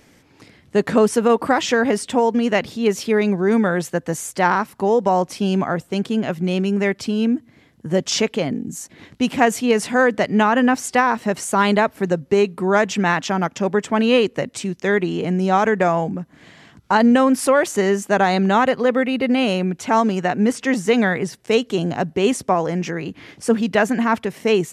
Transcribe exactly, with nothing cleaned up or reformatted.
The Kosovo Crusher has told me that he is hearing rumors that the staff goalball team are thinking of naming their team the Chickens, because he has heard that not enough staff have signed up for the big grudge match on October twenty-eighth at two thirty in the Otterdome. Unknown sources that I am not at liberty to name tell me that Mister Zinger is faking a baseball injury so he doesn't have to face